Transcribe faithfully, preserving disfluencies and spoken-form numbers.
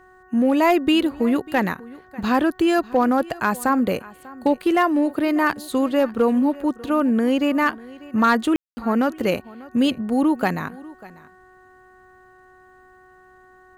ᱢᱳᱞᱟᱭ ᱵᱤᱨ ᱦᱩᱭᱩᱜ ᱠᱟᱱᱟ ᱵᱷᱟᱨᱚᱛᱤᱭᱚ ᱯᱚᱱᱚᱛ ᱟᱥᱟᱢ ᱨᱮ ᱠᱳᱠᱤᱞᱟᱢᱩᱠᱷ ᱨᱮᱱᱟᱜ ᱥᱩᱨ ᱨᱮ ᱵᱨᱚᱦᱢᱚᱯᱩᱛᱨᱚ ᱱᱟᱹᱭ ᱨᱮᱱᱟᱜ ᱢᱟᱡᱩᱞᱤ ᱦᱚᱱᱚᱛ ᱨᱮ ᱢᱤᱫ ᱵᱩᱨᱩ ᱠᱟᱱᱟ ᱾